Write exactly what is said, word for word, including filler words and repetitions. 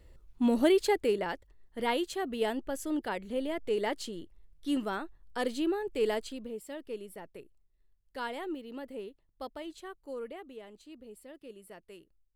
मोहरीच्या तेलात राईच्या बियांपासून काढलेल्या तेलाची किंवा अर्जिमान तेलाची भेसळ केली जाते, काळ्या मिरीमध्ये पपईच्या कोरड्या बियांची भेसळ केली जाते.